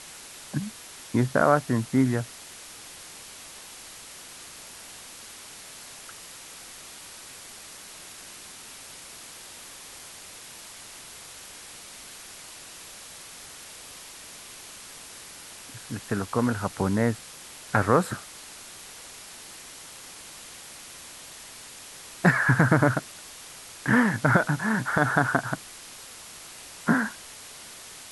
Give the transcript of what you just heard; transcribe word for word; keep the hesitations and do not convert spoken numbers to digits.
Y estaba sencilla. Se lo come el japonés. ¿Arroz?